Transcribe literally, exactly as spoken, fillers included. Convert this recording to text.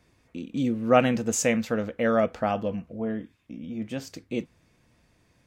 you run into the same sort of era problem where you just, it